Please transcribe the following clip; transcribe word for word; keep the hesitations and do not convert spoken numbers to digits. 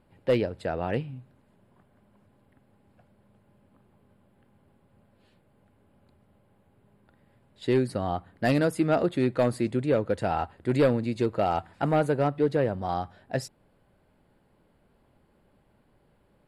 တက်ရောက်ကြပါတယ်ရှေးဥစွာနိုင်ငံတော်စီမံအုပ်ချုပ်ရေးကောင်စီဒုတိယဥက္ကဋ္ဌဒုတိယဝန်ကြီးချုပ်ကအမှားစကားပြောကြရမှာ